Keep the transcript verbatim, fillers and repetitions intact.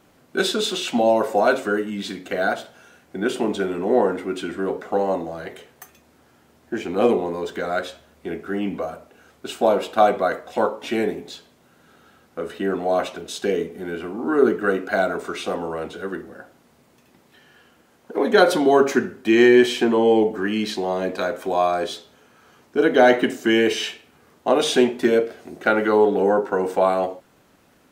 This is a smaller fly. It's very easy to cast. And this one's in an orange, which is real prawn-like. Here's another one of those guys in a green butt. This fly was tied by Clark Jennings of here in Washington State and is a really great pattern for summer runs everywhere. And we got some more traditional grease line type flies that a guy could fish on a sink tip and kind of go a lower profile.